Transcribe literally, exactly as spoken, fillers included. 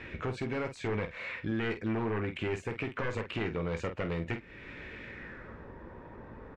in considerazione le loro richieste. Che cosa chiedono esattamente?